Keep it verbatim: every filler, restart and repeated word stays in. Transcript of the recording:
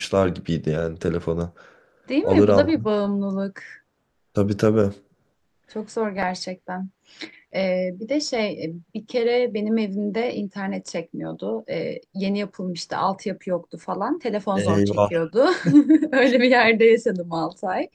yapmışlar gibiydi yani telefona. Değil mi? Alır Bu da al. bir bağımlılık. Tabii tabii. Çok zor gerçekten. Ee, bir de şey e, bir kere benim evimde internet çekmiyordu. Ee, yeni yapılmıştı, altyapı yoktu falan. Telefon zor Eyvah. çekiyordu. Öyle bir yerde yaşadım altı ay.